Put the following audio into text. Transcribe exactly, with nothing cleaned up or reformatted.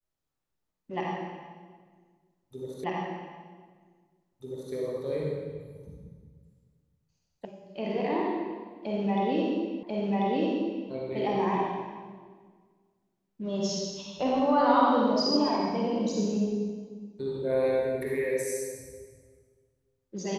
لا. دي الاخت... لا. دي الاختيارات طيب. الرئة، المريء، المريء، المريء. الأمعاء. ماشي. ايه هو العضو المسؤول عن إنتاج الأنسولين؟ البنكرياس. زي